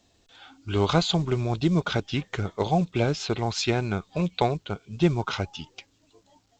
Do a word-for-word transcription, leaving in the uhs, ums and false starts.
Le Rassemblement démocratique remplace l'ancienne Entente démocratique.